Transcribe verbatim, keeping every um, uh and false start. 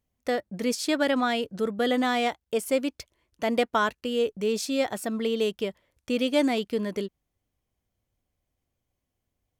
ത്ത് ദൃശ്യപരമായി ദുർബലനായ എസെവിറ്റ് തന്റെ പാർട്ടിയെ ദേശീയ അസംബ്ലിയിലേക്ക് തിരികെ നയിക്കുന്നതിൽ